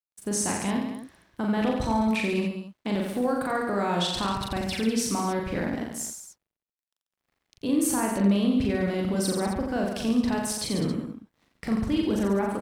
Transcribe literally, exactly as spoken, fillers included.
The second, a metal palm tree, and a four-car garage topped by three smaller pyramids. Inside the main pyramid was a replica of King Tut's tomb, complete with a replica